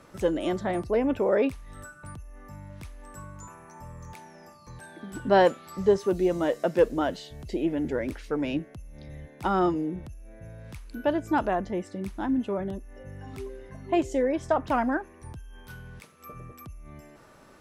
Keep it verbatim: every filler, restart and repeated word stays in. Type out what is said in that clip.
It's an anti-inflammatory, but this would be a, mu a bit much to even drink for me. Um, but it's not bad tasting. I'm enjoying it. Hey Siri, stop timer.